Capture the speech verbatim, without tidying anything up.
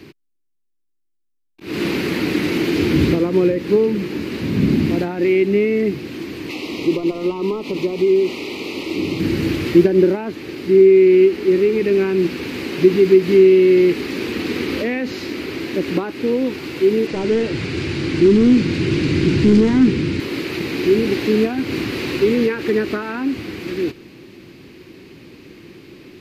Assalamualaikum. Pada hari ini di Bandara Lama terjadi hujan deras diiringi dengan biji-biji es, es batu. Ini tadi ini buktinya, ini buktinya, ini kenyataan.